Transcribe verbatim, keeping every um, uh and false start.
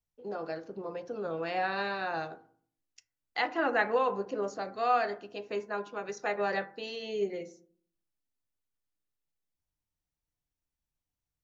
Não, Garota do Momento não. É a. É aquela da Globo que lançou agora, que quem fez na última vez foi a Glória Pires.